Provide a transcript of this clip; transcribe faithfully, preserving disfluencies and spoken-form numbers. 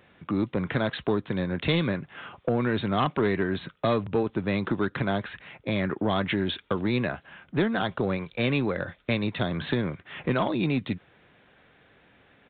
Group and Canucks Sports and Entertainment, owners and operators of both the Vancouver Canucks and Rogers Arena. They're not going anywhere anytime soon. And all you need to